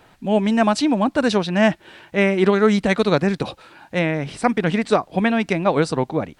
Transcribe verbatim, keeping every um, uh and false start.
もうみんな待ちにも待ったでしょうしね、えー、いろいろ言いたいことが出ると、えー、賛否の比率は褒めの意見がおよそろくわり、